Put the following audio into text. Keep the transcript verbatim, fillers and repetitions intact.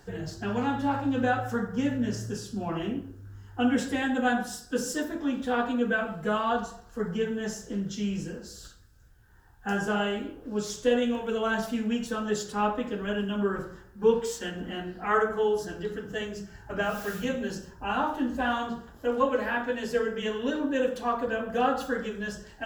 Now, when I'm talking about forgiveness this morning, understand that I'm specifically talking about God's forgiveness in Jesus. As I was studying over the last few weeks on this topic and read a number of books and, and articles and different things about forgiveness, I often found that what would happen is there would be a little bit of talk about God's forgiveness and